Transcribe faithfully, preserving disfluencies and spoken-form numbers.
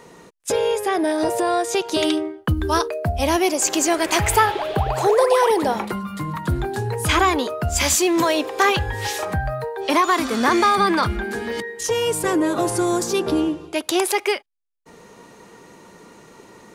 小さなお葬式は選べる式場がたくさん。こんなにあるんだ。さらに写真もいっぱい。選ばれてナンバーワンの小さなお葬式で検索。